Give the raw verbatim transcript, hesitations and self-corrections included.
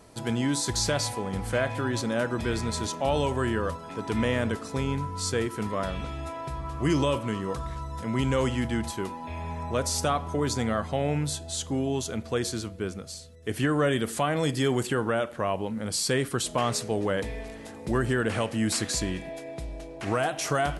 has been used successfully in factories and agribusinesses all over Europe that demand a clean, safe environment. We love New York, and we know you do too. Let's stop poisoning our homes, schools, and places of business. If you're ready to finally deal with your rat problem in a safe, responsible way, we're here to help you succeed. rat trap